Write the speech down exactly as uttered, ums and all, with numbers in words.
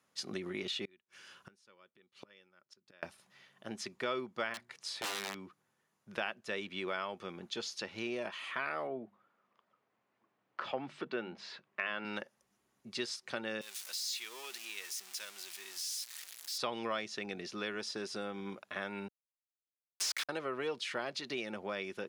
recently reissued, and so I'd been playing that to death. And to go back to that debut album and just to hear how confident and just kind of assured he is in terms of his songwriting and his lyricism, and it's kind of a real tragedy in a way that